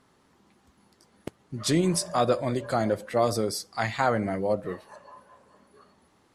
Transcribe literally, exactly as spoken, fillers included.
Jeans are the only kind of trousers I have in my wardrobe.